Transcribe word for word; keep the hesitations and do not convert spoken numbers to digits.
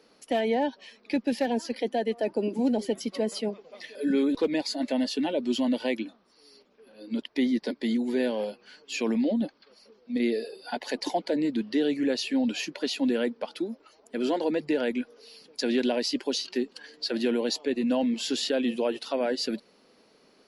extérieur. Que peut faire un secrétaire d'État comme vous dans cette situation ? Le commerce international a besoin de règles. Notre pays est un pays ouvert sur le monde, mais après trente années de dérégulation, de suppression des règles partout, il y a besoin de remettre des règles. Ça veut dire de la réciprocité, ça veut dire le respect des normes sociales et du droit du travail, ça veut